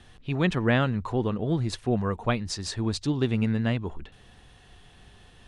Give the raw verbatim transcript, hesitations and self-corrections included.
He went around and called on all his former acquaintances who were still living in the neighborhood.